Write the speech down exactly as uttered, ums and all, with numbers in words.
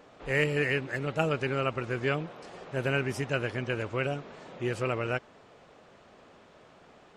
He, he notado, he tenido la percepción de tener visitas de gente de fuera y eso la verdad